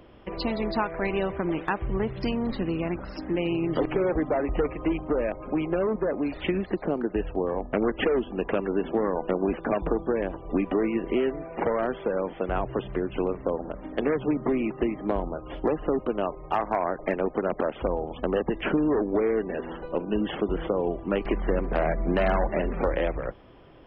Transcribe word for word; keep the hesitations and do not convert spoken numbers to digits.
Changing Talk Radio from the uplifting to the unexplained. Okay, everybody, take a deep breath. We know that we choose to come to this world, and we're chosen to come to this world, and we've come for breath. We breathe in for ourselves and out for spiritual unfoldment. And as we breathe these moments, let's open up our heart and open up our souls, and let the true awareness of News for the Soul make its impact now and forever.